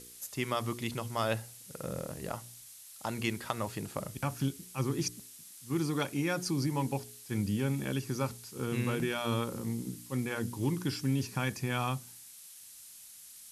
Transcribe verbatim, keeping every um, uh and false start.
das Thema wirklich nochmal äh, ja, angehen kann auf jeden Fall. Ja, also ich würde sogar eher zu Simon Boch tendieren, ehrlich gesagt, äh, mhm. weil der ähm, von der Grundgeschwindigkeit her